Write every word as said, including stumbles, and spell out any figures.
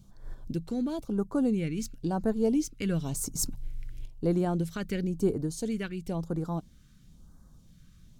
de combattre le colonialisme, l'impérialisme et le racisme. Les liens de fraternité et de solidarité entre l'Iran